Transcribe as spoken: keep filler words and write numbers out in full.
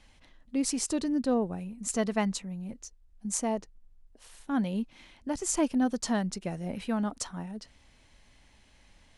Lucy stood in the doorway instead of entering it and said, "Funny, let us take another turn together if you're not tired."